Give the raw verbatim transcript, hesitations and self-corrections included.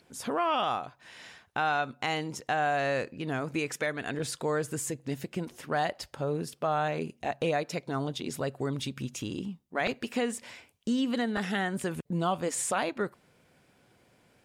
Hurrah! Um, and, uh, you know, the experiment underscores the significant threat posed by uh, A I technologies like WormGPT, right? Because even in the hands of novice cyber